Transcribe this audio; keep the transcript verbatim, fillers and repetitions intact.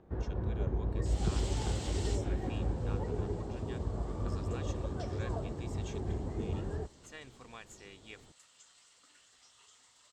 чотири роки стажу Софії, дата народження зазначено вже дві тисячі другий рік. Ця інформація є в